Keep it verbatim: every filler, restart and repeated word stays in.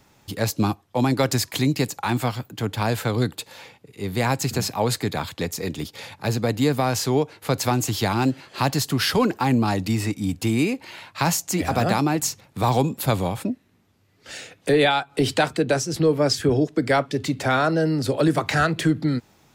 Erstmal, oh mein Gott, das klingt jetzt einfach total verrückt. Wer hat sich das ausgedacht letztendlich? Also bei dir war es so, vor zwanzig Jahren hattest du schon einmal diese Idee, hast sie ja. aber damals, warum verworfen? Ja, ich dachte, das ist nur was für hochbegabte Titanen, so Oliver Kahn-Typen.